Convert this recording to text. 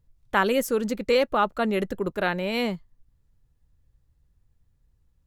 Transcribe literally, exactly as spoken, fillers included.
தலைய சொரிஞ்சுக்கிட்டே பாப்கார்ன் எடுத்து குடுக்கறானே.